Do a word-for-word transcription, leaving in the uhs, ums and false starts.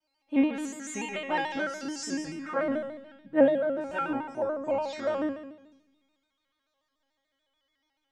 He was succeeded by Justice Susan Cronin, then of the Federal Court of Australia.